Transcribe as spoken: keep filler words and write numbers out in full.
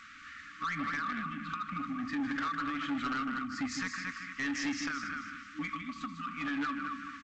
Bring down talking points into the conversations around C six and C seven. We also want you to know